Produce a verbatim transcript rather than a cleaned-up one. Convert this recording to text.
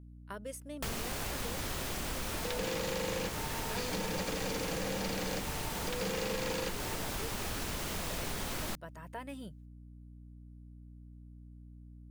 अब इसमें बताता नहीं।